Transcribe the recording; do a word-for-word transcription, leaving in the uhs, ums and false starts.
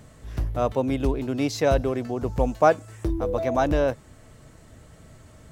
uh, Pemilu Indonesia dua ribu dua puluh empat, uh, bagaimana